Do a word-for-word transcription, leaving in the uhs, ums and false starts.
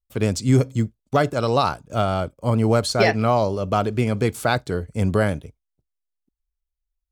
confidence. You you write that a lot uh, on your website yeah. and all about it being a big factor in branding.